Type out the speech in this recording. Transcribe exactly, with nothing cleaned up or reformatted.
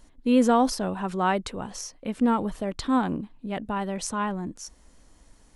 These also have lied to us, if not with their tongue, yet by their silence.